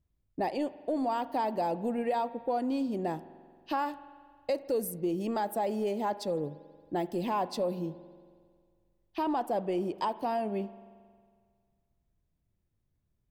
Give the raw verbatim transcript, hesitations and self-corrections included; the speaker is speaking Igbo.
na ụmụaka ga-agụrịrị akwụkwọ n'ihi na ha etozubeghị ịmata ihe ha chọrọ na nke ha achọghị. Ha amatabeghị aka nri